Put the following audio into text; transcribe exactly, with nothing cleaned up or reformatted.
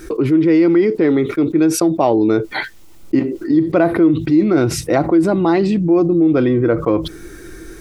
O Jundiaí é meio termo entre Campinas e São Paulo, né? E ir pra Campinas é a coisa mais de boa do mundo ali em Viracopos.